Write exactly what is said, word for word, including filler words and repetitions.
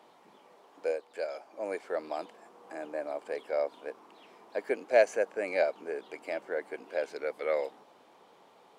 but uh, only for a month, and then I'll take off. But I couldn't pass that thing up. The, the camper, I couldn't pass it up at all.